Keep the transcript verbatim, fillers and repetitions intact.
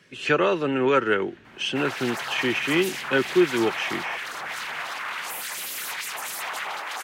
Kraḍ n warraw, snat n teqcicin akked uqcic.